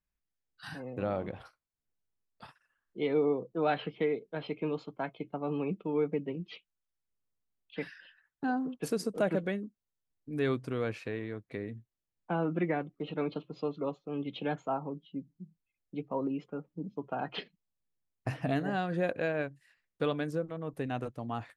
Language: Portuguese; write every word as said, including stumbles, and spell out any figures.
É, Droga. eu, eu acho que, eu achei que o meu sotaque estava muito evidente. Que as Não, seu pessoas, sotaque é bem neutro, eu achei, ok. ah, obrigado, porque geralmente as pessoas gostam de tirar sarro de, de paulista, do sotaque. É, É, não, já, é, pelo menos eu não notei nada tão